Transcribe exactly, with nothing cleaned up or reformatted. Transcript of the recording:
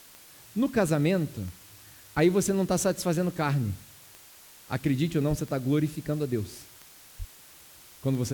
No casamento, aí você não está satisfazendo carne. Acredite ou não, você está glorificando a Deus. Quando você